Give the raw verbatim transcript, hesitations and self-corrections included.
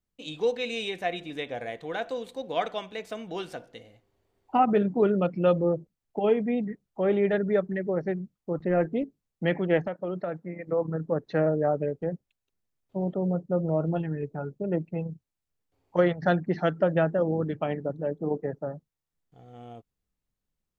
Ego के लिए ये सारी चीजें कर रहा है, थोड़ा तो उसको गॉड कॉम्प्लेक्स हम बोल सकते हैं। हाँ बिल्कुल, मतलब कोई भी कोई लीडर भी अपने को ऐसे सोचेगा कि मैं कुछ ऐसा करूँ ताकि लोग मेरे को अच्छा याद रखें। तो तो मतलब नॉर्मल है मेरे ख्याल से, लेकिन कोई इंसान किस हद तक जाता है वो डिफाइन करता है कि वो कैसा है। हाँ,